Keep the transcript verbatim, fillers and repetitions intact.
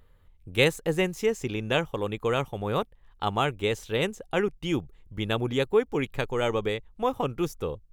Gas এজেন্সীয়ে cylinder সলনি কৰাৰ সময়ত আমাৰ গেছ ৰেঞ্জ আৰু টিউব বিনামূলীয়াকৈ পৰীক্ষা কৰাৰ বাবে মই সন্তুষ্ট।